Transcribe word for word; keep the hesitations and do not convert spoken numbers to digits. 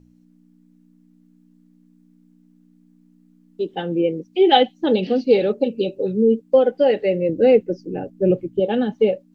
Y también, sí, a veces también considero que el tiempo es muy corto dependiendo de, pues, la- de lo que quieran hacer.